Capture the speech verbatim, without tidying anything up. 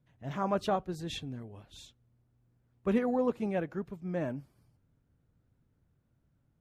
and how much opposition there was. But here we're looking at a group of men